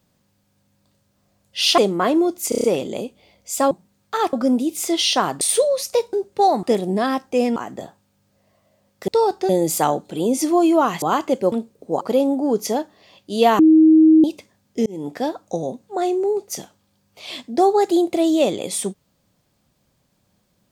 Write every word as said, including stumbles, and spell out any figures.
Șase maimuțele s-au gândit să șadă sus de un pom târnate în coadă. Când tot însă au prins voioase pe o crenguță, i-a venit încă o maimuță. Două dintre ele, sub